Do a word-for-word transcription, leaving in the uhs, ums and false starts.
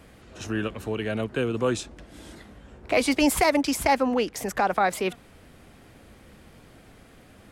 Just really looking forward to getting out there with the boys. Okay, so it's been seventy-seven weeks since Cardiff R F C have